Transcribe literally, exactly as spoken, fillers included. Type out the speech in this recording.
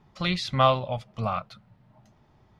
Please smell of blood.